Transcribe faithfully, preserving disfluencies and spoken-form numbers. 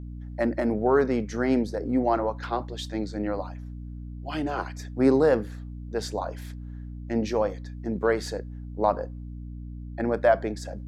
and, and worthy dreams that you want to accomplish things in your life. Why not? We live this life. Enjoy it, embrace it, love it. And with that being said,